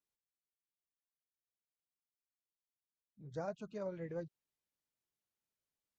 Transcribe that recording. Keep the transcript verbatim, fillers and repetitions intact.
जा चुके हैं ऑलरेडी भाई।